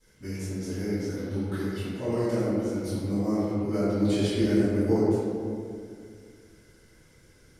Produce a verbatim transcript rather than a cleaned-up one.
בעצם זה, זה בדוק שהוא כבר לא איתנו, וזה עצוב נורא, הוא היה דמות שהשפיעה עליהם מאוד.